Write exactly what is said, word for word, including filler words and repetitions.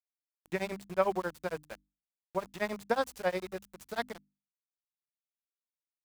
James nowhere says that. What James does say is the second